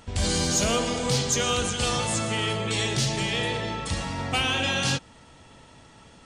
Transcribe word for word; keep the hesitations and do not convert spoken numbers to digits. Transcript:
Son muchos los que mienten para